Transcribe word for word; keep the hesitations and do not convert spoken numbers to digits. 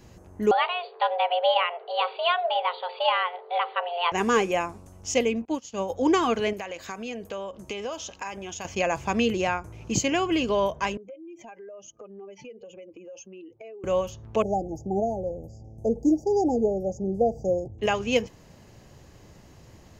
lugares donde vivían y hacían vida social la familia de Amaya. Se le impuso una orden de alejamiento de dos años hacia la familia y se le obligó a indemnizarlos con novecientos veintidós mil euros por daños morales. El quince de mayo de dos mil doce, la audiencia